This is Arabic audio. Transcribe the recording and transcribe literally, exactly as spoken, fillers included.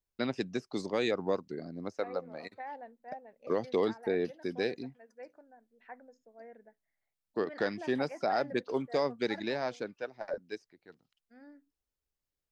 انا في الديسكو صغير برضو، يعني مثلا لما ايوه ايه فعلا فعلا، ايه رحت اللي قلت على قدنا خالص، ابتدائي. احنا ازاي كنا الحجم الصغير ده؟ دي ك- من كان احلى في ناس الحاجات بقى ساعات اللي بتقوم تقف بتفكرني برجليها بطفولتي. عشان تلحق الديسك كده. امم